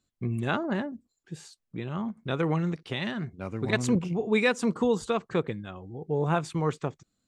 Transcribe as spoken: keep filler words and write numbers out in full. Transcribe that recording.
No, man. Just, you know, another one in the can. Another we one got some we got some cool stuff cooking though. We'll, we'll have some more stuff to